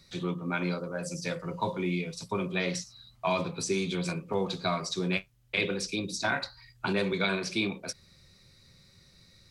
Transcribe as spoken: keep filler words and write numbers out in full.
group and many other residents there for a couple of years to put in place all the procedures and protocols to enable a scheme to start. And then we got in a scheme